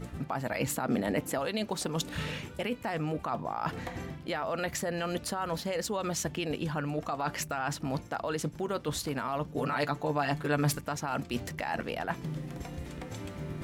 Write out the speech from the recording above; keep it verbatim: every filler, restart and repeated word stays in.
reissaaminen. Että se oli niinku semmoista erittäin mukavaa. Ja onneksi sen on nyt saanut Suomessakin ihan mukavaksi taas, mutta oli se pudotus siinä alkuun aika kova ja kyllä mä sitä tasaan pitkään vielä.